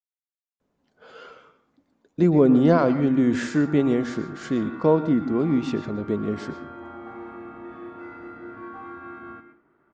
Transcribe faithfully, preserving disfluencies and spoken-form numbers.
利沃尼亚韵律诗编年史是以高地德语写成的编年史。